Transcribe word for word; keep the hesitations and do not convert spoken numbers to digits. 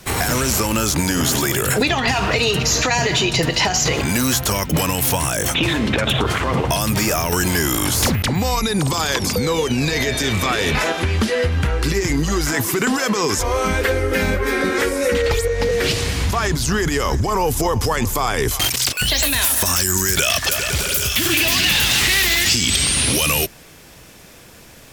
Arizona's news leader. We don't have any strategy to the testing. News Talk one oh five. He's in desperate trouble. On the Hour News. Morning vibes, no negative vibes. Playing music for the rebels. For the rebels. Vibes Radio one oh four point five. Check them out. Fire it up. Here we go now. Heat one oh.